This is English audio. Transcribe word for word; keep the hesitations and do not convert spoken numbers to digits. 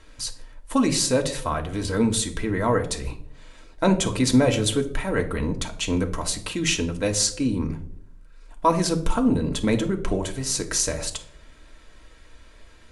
fully certified of his own superiority, and took his measures with Peregrine touching the prosecution of their scheme, while his opponent made a report of his success.